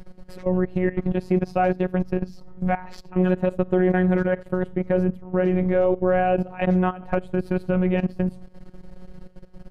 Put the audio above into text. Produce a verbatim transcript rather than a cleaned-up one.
So over here, you can just see the size differences. Vast. I'm going to test the thirty-nine hundred X first because it's ready to go, whereas I have not touched this system again since